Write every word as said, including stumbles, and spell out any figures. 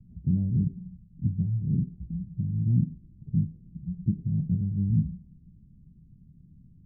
married, vows, and I don't kind of stick out the way